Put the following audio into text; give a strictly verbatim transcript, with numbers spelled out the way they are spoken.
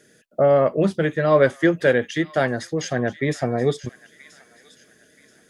uh, usmjeriti na ove filtere čitanja, slušanja, pisanja i usmjeriti